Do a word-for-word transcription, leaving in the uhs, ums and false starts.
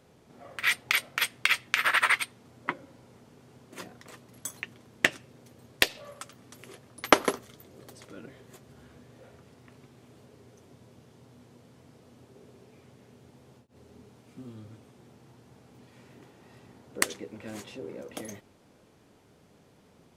That's better. Hmm. Bird's getting kind of chilly out here.